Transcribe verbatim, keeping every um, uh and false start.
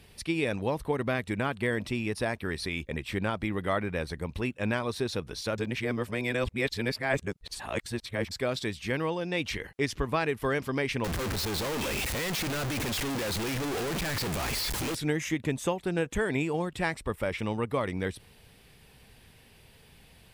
Ski and Wealth quarterback do not guarantee its accuracy, and it should not be regarded as a complete analysis of the sudden discussed as general in nature, is provided for informational purposes only, and should not be construed as legal or tax advice. Listeners should consult an attorney or tax professional regarding their